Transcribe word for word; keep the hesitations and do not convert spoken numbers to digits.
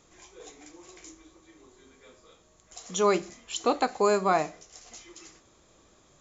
джой что такое wire